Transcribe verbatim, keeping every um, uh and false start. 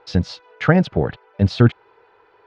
since transport and search